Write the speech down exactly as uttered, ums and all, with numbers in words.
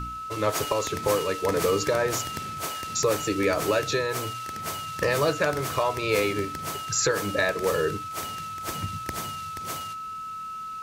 enough to false report like one of those guys. So let's see, we got legend, and let's have him call me a certain bad word.